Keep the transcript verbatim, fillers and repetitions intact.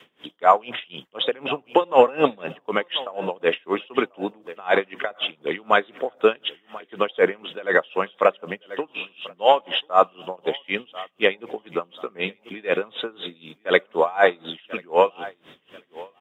musical, enfim. Nós teremos um panorama de como é que está o Nordeste hoje, sobretudo na área de Caatinga. E o mais importante é que nós teremos delegações praticamente em todos os nove estados nordestinos e ainda convidamos também lideranças e intelectuais, estudiosos